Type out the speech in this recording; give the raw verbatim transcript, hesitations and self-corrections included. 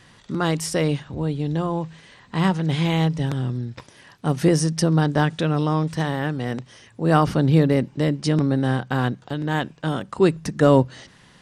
might say, well, you know, I haven't had um, a visit to my doctor in a long time, and we often hear that, that gentlemen are, are, are not uh, quick to go